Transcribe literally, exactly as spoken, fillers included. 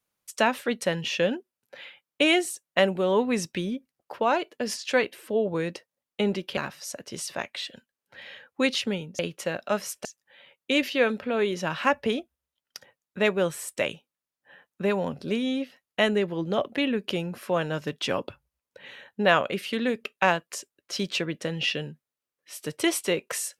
Staff retention is and will always be quite a straightforward indicator of satisfaction, which means data of staff. If your employees are happy, they will stay. They won't leave, and they will not be looking for another job. Now, if you look at teacher retention statistics,